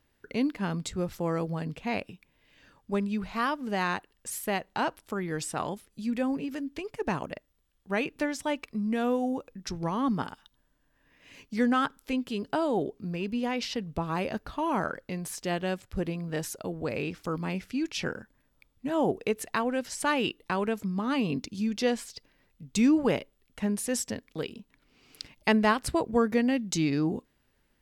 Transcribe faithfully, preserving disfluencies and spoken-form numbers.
income to a four oh one k. When you have that set up for yourself, you don't even think about it, right? There's like no drama. You're not thinking, oh, maybe I should buy a car instead of putting this away for my future. No, it's out of sight, out of mind. You just do it consistently. And that's what we're going to do